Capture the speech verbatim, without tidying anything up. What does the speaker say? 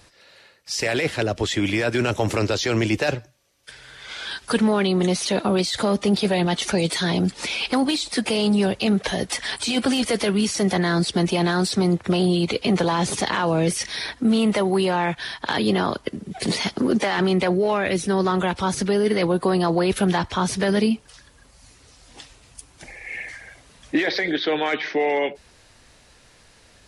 ¿Se aleja la posibilidad de una confrontación militar? Good morning, Minister Orozco. Thank you very much for your time. And we wish to gain your input. Do you believe that the recent announcement, the announcement made in the last hours, mean that we are, uh, you know, the, I mean, the war is no longer a possibility, that we're going away from that possibility? Yes, thank you so much for